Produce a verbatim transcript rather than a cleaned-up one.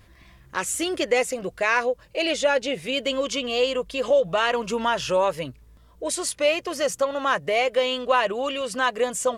Assim que descem do carro, eles já dividem o dinheiro que roubaram de uma jovem. Os suspeitos estão numa adega em Guarulhos, na Grande São